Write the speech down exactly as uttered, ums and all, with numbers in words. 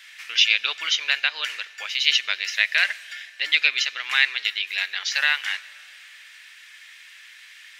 berusia dua puluh sembilan tahun, berposisi sebagai striker dan juga bisa bermain menjadi gelandang serang.